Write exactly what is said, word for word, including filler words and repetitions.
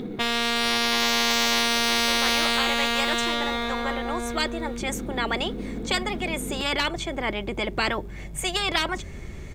అరవై ఎర్రచందనం దొంగలను స్వాధీనం చేసుకున్నామని చంద్రగిరి సీఐ రామచంద్రారెడ్డి తెలిపారు. సీఐ రామ